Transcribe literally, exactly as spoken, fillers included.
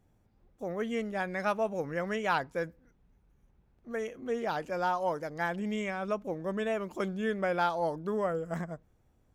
ผมก็ยืนยันนะครับว่าผมยังไม่อยากจะไม่ไม่อยากจะลาออกจากงานที่นี่ครับแล้วผมก็ไม่ได้เป็นคนยื่นใบลาออกด้วย